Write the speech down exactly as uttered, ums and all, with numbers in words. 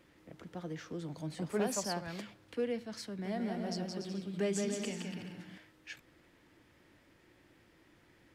La plupart des choses en grande surface, on peut les faire soi-même, à base de produits basiques.